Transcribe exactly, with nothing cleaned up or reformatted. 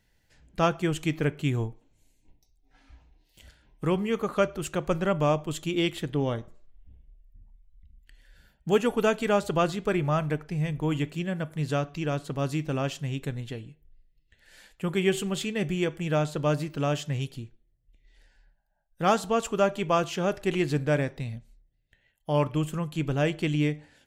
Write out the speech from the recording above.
تاکہ اس کی ترقی ہو۔ رومیو کا خط، اس کا پندرہ باب، اس کی ایک سے دو آیت۔ وہ جو خدا کی راست بازی پر ایمان رکھتے ہیں گو یقیناً اپنی ذاتی راست بازی تلاش نہیں کرنی چاہیے، کیونکہ یسوع مسیح نے بھی اپنی راست بازی تلاش نہیں کی۔ راست باز خدا کی بادشاہت کے لیے زندہ رہتے ہیں اور دوسروں کی بھلائی کے لیے